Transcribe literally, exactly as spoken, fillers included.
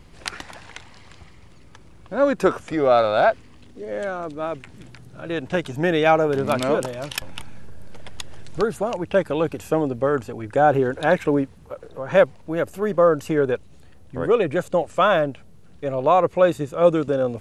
Well, we took a few out of that. Yeah, I, I didn't take as many out of it as nope. I could have. Bruce, why don't we take a look at some of the birds that we've got here? Actually, we have we have three birds here that you right. really just don't find in a lot of places other than in the